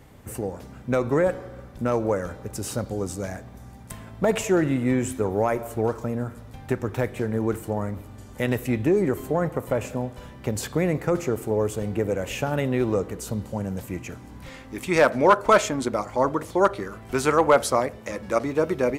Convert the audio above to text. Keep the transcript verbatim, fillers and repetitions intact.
floor. No grit, no wear. It's as simple as that. Make sure you use the right floor cleaner to protect your new wood flooring. And if you do, your flooring professional can screen and coat your floors and give it a shiny new look at some point in the future. If you have more questions about hardwood floor care, visit our website at w w w